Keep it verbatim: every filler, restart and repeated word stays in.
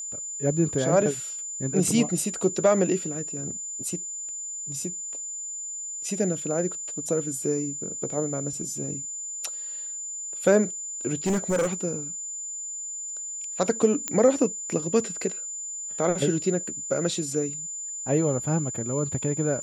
طب يا ابني انت مش يعني انت عارف. انت, انت نسيت ما... نسيت كنت بعمل ايه في العادي يعني. نسيت نسيت نسيت انا في العادي كنت بتصرف ازاي، ب- بتعامل مع الناس ازاي. فاهم؟ روتينك مرة واحدة، حياتك كل مرة واحدة اتلخبطت كده، متعرفش أي... روتينك بقى ماشي ازاي. ايوه انا فاهمك، اللي هو انت كده كده